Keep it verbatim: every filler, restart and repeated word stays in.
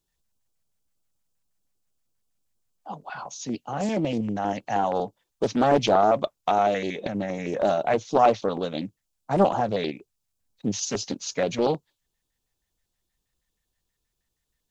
Oh wow. See, I am a night owl. With my job, I am a uh, I fly for a living. I don't have a consistent schedule.